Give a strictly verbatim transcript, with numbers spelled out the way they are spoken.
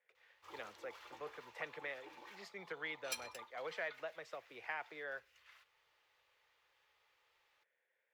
you know, it's like the book of the Ten Commandments. You just need to read them, I think. I wish I had let myself be happier.